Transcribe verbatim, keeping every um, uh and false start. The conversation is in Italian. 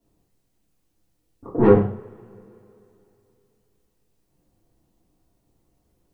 a cuore.